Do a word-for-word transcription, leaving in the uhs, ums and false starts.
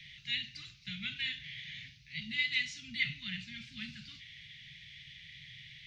Det är toppen, men det, det är det som det året som jag får inte toppen.